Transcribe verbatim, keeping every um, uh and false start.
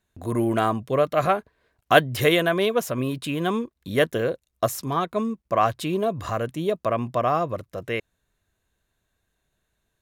गुरूणां पुरतः अध्ययनमेव समीचीनं यत् अस्माकं प्राचीनभारतीयपरम्परा वर्तते